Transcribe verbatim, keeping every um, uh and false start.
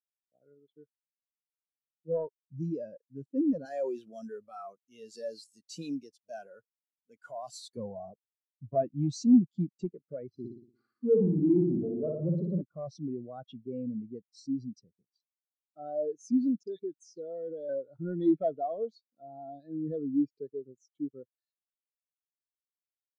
side of this roof? Well, the uh, the thing that I always wonder about is as the team gets better, the costs go up, but you seem to keep ticket prices pretty reasonable. What, what's it going to cost somebody to watch a game and to get season tickets? Uh, season tickets start at one hundred eighty-five dollars, uh, and we have a youth ticket that's cheaper.